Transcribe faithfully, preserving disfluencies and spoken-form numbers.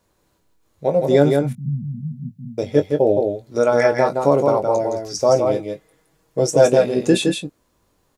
One of the un the hip hole that I had not thought about while I was designing it was that in addition